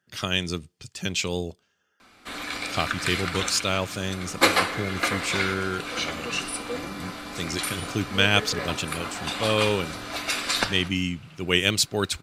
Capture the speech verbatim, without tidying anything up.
kinds of potential coffee table book style things that might be cool in the future. Um, things that can include maps and a bunch of notes from Bo, and maybe the way M Sports